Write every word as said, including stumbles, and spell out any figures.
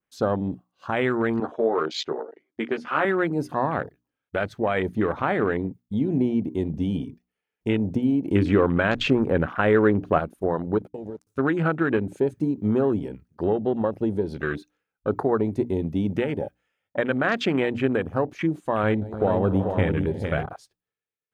some hiring horror story, because hiring is hard. That's why if you're hiring, you need Indeed. Indeed is your matching and hiring platform with over three hundred fifty million global monthly visitors, according to Indeed data, and a matching engine that helps you find quality candidates fast.